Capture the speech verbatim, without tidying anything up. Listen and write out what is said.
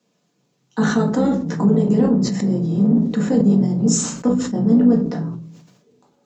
Axaṭer deg unagraw n teflagin tufa-d iman-is teṭṭef tama n wadda.